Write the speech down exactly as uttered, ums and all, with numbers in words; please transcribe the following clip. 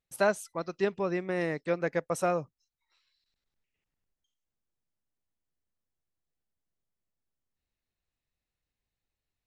¿Estás? ¿Cuánto tiempo? Dime qué onda, qué ha pasado.